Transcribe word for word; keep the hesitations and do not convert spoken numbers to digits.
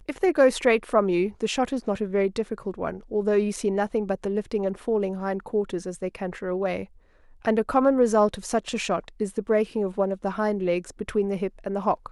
If they go straight from you, the shot is not a very difficult one, although you see nothing but the lifting and falling hindquarters as they canter away. And a common result of such a shot is the breaking of one of the hind legs between the hip and the hock.